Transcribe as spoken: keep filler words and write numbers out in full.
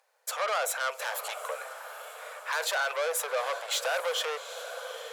تا رو از هم تفکیک کنه. هرچه انواع صداها بیشتر باشه